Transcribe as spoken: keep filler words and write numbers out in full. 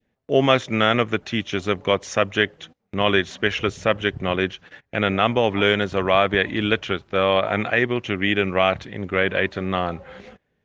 Almost none of the teachers have got subject knowledge, specialist subject knowledge, and a number of learners arrive here illiterate. They are unable to read and write in grade eight and nine.